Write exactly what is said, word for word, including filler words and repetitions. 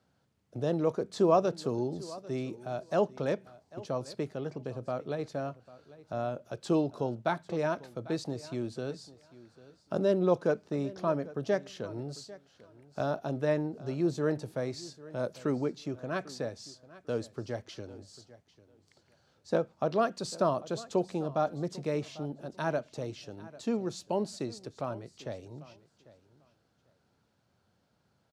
And then look at two other tools, the uh, L-Clip, which I'll speak a little bit about later, uh, a tool called Backliat for business users, and then look at the climate projections, uh, and then the user interface uh, through which you can access those projections. So I'd like to start just talking about mitigation and adaptation, two responses to climate change.